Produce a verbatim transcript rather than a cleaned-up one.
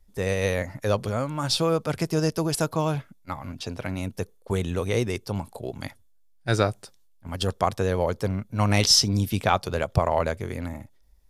E dopo, ma solo perché ti ho detto questa cosa? No, non c'entra niente quello che hai detto, ma come. Esatto. La maggior parte delle volte non è il significato della parola che viene